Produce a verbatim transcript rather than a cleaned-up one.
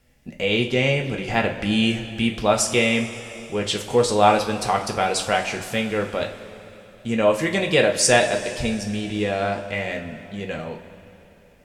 an A game, but he had a B, B plus game, which of course a lot has been talked about his fractured finger. But, you know, if you're going to get upset at the Kings media and, you know,